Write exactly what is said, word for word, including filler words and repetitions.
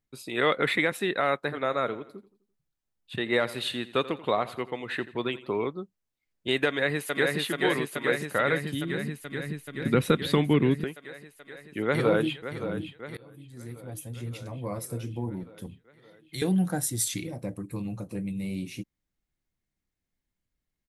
Assim, eu, eu cheguei a, assi- a terminar Naruto. Cheguei a assistir tanto o clássico como o Shippuden todo. E ainda me arrisquei a assistir Boruto. Mas, cara, que decepção Boruto, hein? De Eu ouvi, verdade, verdade. eu ouvi dizer que bastante gente não gosta de Boruto. Eu nunca assisti, até porque eu nunca terminei